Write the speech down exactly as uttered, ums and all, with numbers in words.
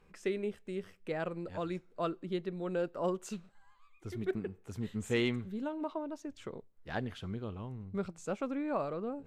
sehe ich dich gern ja. alle, all, jeden Monat als... Das mit dem, das mit dem Fame. Wie lange machen wir das jetzt schon? Ja, eigentlich schon mega lang. Wir machen das auch schon drei Jahre, oder?